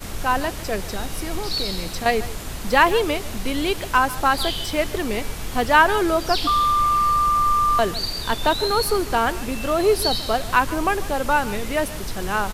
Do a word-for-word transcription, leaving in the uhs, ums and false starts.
कालक चर्चा सेहो कयने छथि, जाहिमे दिल्लीक आसपासक क्षेत्रमे हजारों लोकक आ तखनो सुल्तान विद्रोही सब पर आक्रमण करबामे व्यस्त छलाह।